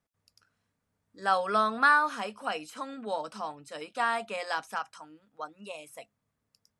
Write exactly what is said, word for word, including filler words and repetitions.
流浪貓喺葵涌禾塘咀街嘅垃圾桶搵野食